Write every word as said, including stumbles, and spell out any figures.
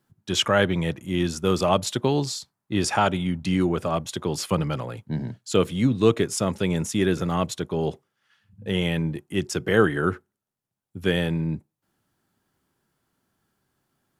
describing it is those obstacles is how do you deal with obstacles fundamentally. Mm-hmm. So if you look at something and see it as an obstacle and it's a barrier, then